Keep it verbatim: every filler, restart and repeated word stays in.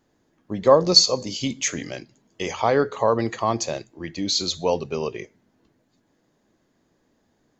Regardless of the heat treatment, a higher carbon content reduces weldability.